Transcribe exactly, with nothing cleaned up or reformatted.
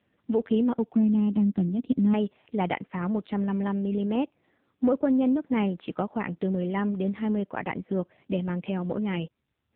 Vũ khí mà Ukraine đang cần nhất hiện nay là đạn pháo một trăm năm mươi lăm mi li mét. Mỗi quân nhân nước này chỉ có khoảng từ mười lăm đến hai mươi quả đạn dược để mang theo mỗi ngày.